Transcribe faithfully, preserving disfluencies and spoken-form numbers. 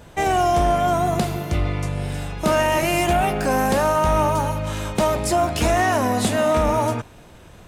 왜 이럴까요? 어떻게 하죠?